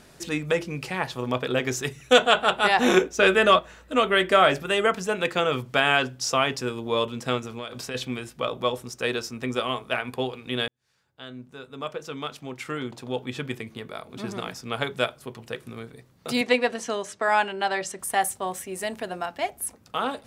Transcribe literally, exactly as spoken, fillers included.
making cash for the Muppet Legacy. Yeah. So they're not they're not great guys, but they represent the kind of bad side to the world in terms of like obsession with well, wealth and status and things that aren't that important, you know. And the, the Muppets are much more true to what we should be thinking about, which mm-hmm. is nice. And I hope that's what people take from the movie. Do you think that this will spur on another successful season for the Muppets? I